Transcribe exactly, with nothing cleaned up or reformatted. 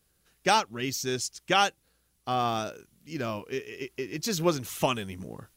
got racist, got, uh, you know, it, it, it just wasn't fun anymore.